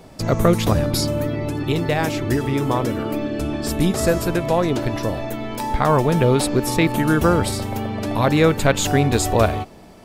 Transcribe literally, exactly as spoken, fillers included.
approach lamps, in-dash rear view monitor, speed-sensitive volume control, power windows with safety reverse, audio touchscreen display,